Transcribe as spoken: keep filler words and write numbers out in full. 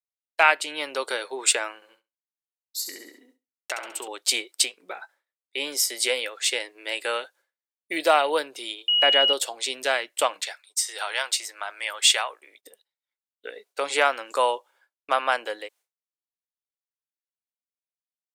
大家经验都可以互相是当作借鉴吧。毕竟时间有限，每个遇到的问题大家都重新再撞墙一次，好像其实蛮没有效率的。对，东西要能够慢慢的累。